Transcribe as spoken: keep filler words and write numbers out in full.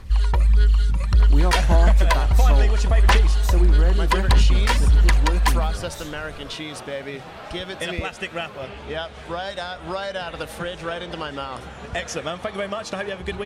We are part of that Finally, what's your favourite cheese? So we really My favourite cheese? Processed American cheese, baby. Give it to me. In a plastic wrapper. Yep, right out, right out of the fridge, right into my mouth. Excellent, man. Thank you very much, and I hope you have a good week.